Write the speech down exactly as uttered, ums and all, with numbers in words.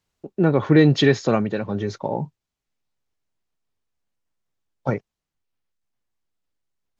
なんかフレンチレストランみたいな感じですか？はい。